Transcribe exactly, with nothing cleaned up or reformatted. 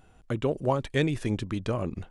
I don't want anything to be done.